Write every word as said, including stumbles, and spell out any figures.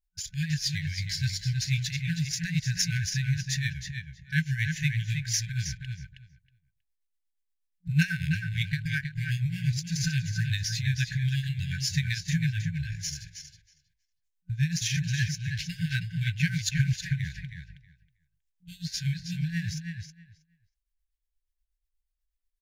Despite its new existence, each state is no thing is two. Everything looks good. Now we get back to our master servant and issue the command listing as to no list. This should list the client we just configured. Also, it's a list.